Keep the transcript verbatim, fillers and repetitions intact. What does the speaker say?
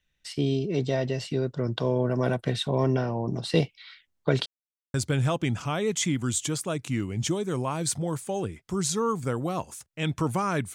si ella haya sido de pronto una mala persona o no sé, cualquier has been helping high achievers just like you enjoy their lives more fully, preserve their wealth, and provide